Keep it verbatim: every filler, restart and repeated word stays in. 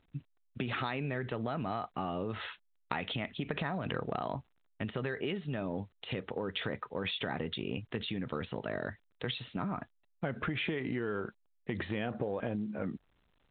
behind their dilemma of, I can't keep a calendar well. And so there is no tip or trick or strategy that's universal there. There's just not. I appreciate your example. And um,